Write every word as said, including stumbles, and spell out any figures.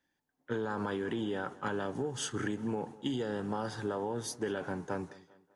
La mayoría alabó su ritmo y además la voz de la cantante.